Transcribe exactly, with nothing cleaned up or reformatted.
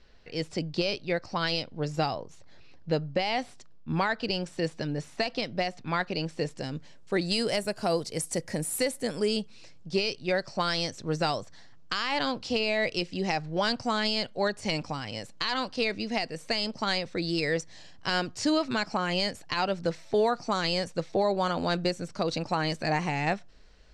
is to get your client results. The best marketing system, the second best marketing system for you as a coach is to consistently get your clients results. I don't care if you have one client or ten clients. I don't care if you've had the same client for years. Um, two of my clients out of the four clients, the four one-on-one business coaching clients that I have,